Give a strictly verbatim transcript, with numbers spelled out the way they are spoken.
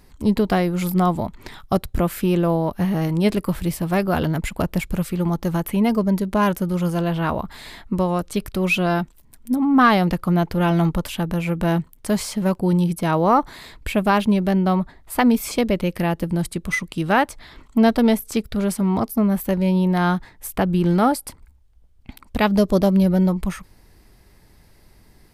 I tutaj już znowu od profilu nie tylko frisowego, ale na przykład też profilu motywacyjnego będzie bardzo dużo zależało, bo ci, którzy no, mają taką naturalną potrzebę, żeby coś się wokół nich działo, przeważnie będą sami z siebie tej kreatywności poszukiwać, natomiast ci, którzy są mocno nastawieni na stabilność, prawdopodobnie będą poszukiwać